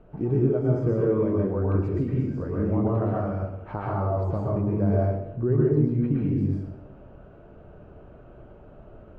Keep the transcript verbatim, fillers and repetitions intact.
it isn't necessarily like work is peace, right? You want to kind of have something that brings you peace